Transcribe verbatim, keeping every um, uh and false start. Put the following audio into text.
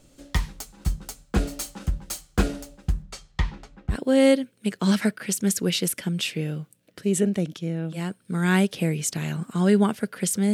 That would make all of our Christmas wishes come true. Please and thank you. Yep, Mariah Carey style. All we want for Christmas